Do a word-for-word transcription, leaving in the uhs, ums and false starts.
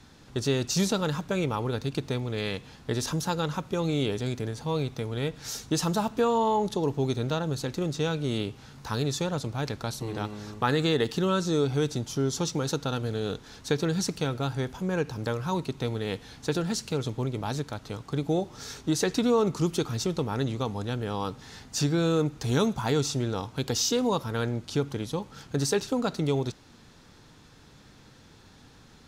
이제 지주사 간의 합병이 마무리가 됐기 때문에 이제 삼 사 간 합병이 예정이 되는 상황이기 때문에 이 삼 사 합병 쪽으로 보게 된다면 셀트리온 제약이 당연히 수혜라 좀 봐야 될 것 같습니다. 음. 만약에 레키노라즈 해외 진출 소식만 있었다면은 셀트리온 헬스케어가 해외 판매를 담당을 하고 있기 때문에 셀트리온 헬스케어를 좀 보는 게 맞을 것 같아요. 그리고 이 셀트리온 그룹주에 관심이 또 많은 이유가 뭐냐면 지금 대형 바이오 시밀러, 그러니까 씨엠오가 가능한 기업들이죠. 현재 셀트리온 같은 경우도